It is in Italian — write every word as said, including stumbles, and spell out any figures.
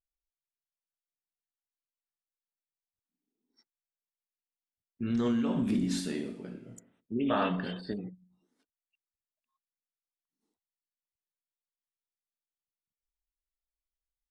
Non l'ho visto io quello. Mi manca, sì.